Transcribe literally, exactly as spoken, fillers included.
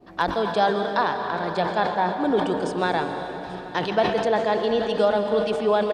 atau jalur A arah Jakarta menuju ke Semarang. Akibat kecelakaan ini, tiga orang kru T V One